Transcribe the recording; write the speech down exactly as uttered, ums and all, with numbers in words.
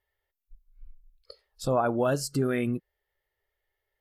So I was doing